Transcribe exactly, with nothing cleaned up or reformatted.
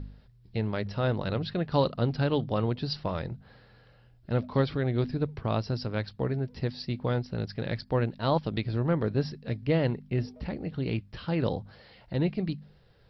in my timeline. I'm just going to call it untitled one, which is fine. And of course we're going to go through the process of exporting the TIFF sequence, then it's going to export an alpha, because remember, this again is technically a title, and it can be